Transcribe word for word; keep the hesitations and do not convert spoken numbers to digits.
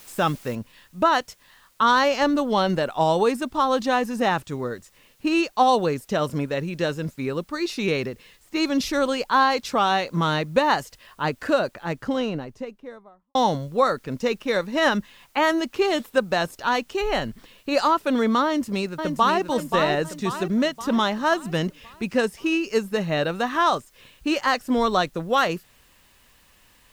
something. But I am the one that always apologizes afterwards. He always tells me that he doesn't feel appreciated. Stephen Shirley, I try my best. I cook, I clean, I take care of our home, work, and take care of him and the kids the best I can. He often reminds me that the Bible says to submit to my husband because he is the head of the house. He acts more like the wife